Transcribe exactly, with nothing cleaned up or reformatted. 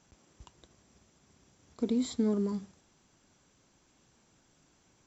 крис нормал